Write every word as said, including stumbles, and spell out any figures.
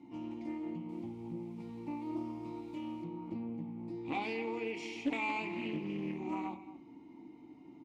I wish I knew